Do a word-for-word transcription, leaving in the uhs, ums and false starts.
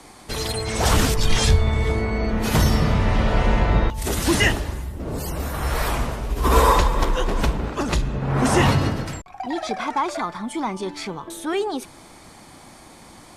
不信！不信！你只派白小棠去拦截赤王，所以你才。